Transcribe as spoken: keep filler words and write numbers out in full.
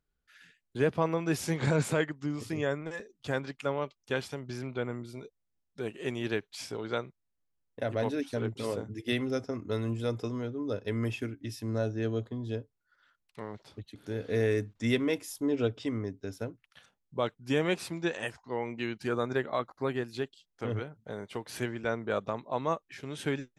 Rap anlamında istediğin kadar saygı duyulsun yani. Kendrick Lamar gerçekten bizim dönemimizin de en iyi rapçisi. O yüzden Ya hip bence de hop Kendrick rapçisi. Lamar. The Game'i zaten ben önceden tanımıyordum da en meşhur isimler diye bakınca Evet. o çıktı. Ee, D M X mi Rakim mi desem? Bak D M X şimdi Eflon gibi ya direkt akla gelecek Heh. tabii. Yani çok sevilen bir adam ama şunu söyleyeyim.